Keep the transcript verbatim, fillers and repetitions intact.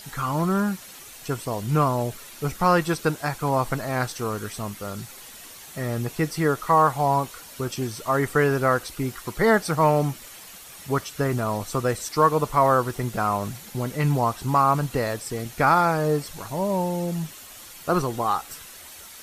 Counter? Chip's all, no, it was probably just an echo off an asteroid or something. And the kids hear a car honk, which is Are You Afraid of the Dark speak for parents are home, which they know, so they struggle to power everything down. When in walks Mom and Dad saying, guys, we're home. That was a lot.